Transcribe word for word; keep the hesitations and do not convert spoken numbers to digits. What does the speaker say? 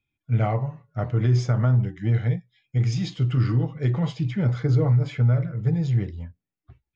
L'arbre, appelé Samán de Guéré, existe toujours et constitue un trésor national vénézuélien.